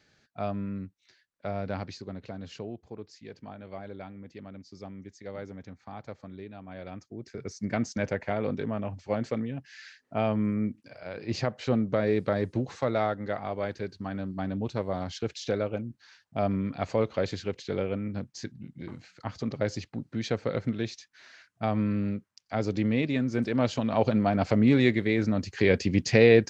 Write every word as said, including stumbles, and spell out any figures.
Ähm, äh, da habe ich sogar eine kleine Show produziert, mal eine Weile lang mit jemandem zusammen, witzigerweise mit dem Vater von Lena Meyer-Landrut. Das ist ein ganz netter Kerl und immer noch ein Freund von mir. Ähm, äh, ich habe schon bei, bei Buchverlagen gearbeitet. Meine, meine Mutter war Schriftstellerin, ähm, erfolgreiche Schriftstellerin, hat achtunddreißig Bü- Bücher veröffentlicht. Ähm, Also die Medien sind immer schon auch in meiner Familie gewesen und die Kreativität